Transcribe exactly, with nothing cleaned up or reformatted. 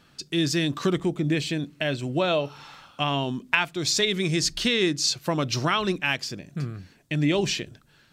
is in critical condition as well um, after saving his kids from a drowning accident mm. in the ocean.